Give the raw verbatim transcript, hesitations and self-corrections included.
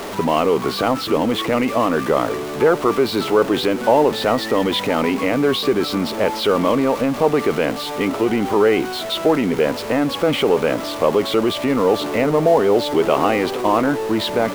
The motto of the South Snohomish County Honor Guard. Their purpose is to represent all of South Snohomish County and their citizens at ceremonial and public events, including parades, sporting events, and special events, public service funerals, and memorials with the highest honor, respect,